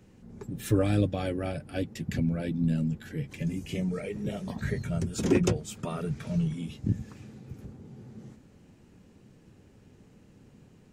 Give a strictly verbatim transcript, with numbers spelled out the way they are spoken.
for Isla Ike to come riding down the creek, and he came riding down the creek on this big old spotted pony. He